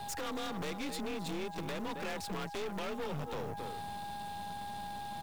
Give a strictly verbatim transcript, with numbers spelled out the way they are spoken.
બેગીચની જીત ડેમોક્રેટ્સ માટે બળવો હતો.